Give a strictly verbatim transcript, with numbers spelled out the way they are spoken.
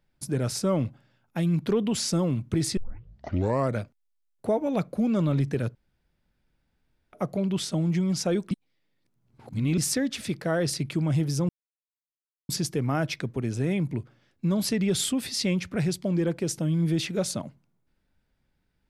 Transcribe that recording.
consideração a introdução precisa clara. Qual a lacuna na literatura? A condução de um ensaio clínico. E certificar-se que uma revisão sistemática, por exemplo, não seria suficiente para responder à questão em investigação.